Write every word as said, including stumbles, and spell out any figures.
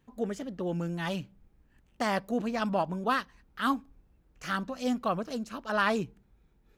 กูไม่ใช่เป็นตัวมึงไงแต่กูพยายามบอกมึงว่าเอ้าถามตัวเองก่อนว่าตัวเองชอบอะไร